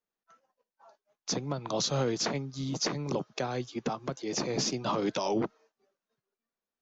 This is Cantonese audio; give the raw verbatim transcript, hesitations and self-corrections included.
請問我想去青衣青綠街要搭乜嘢車先去到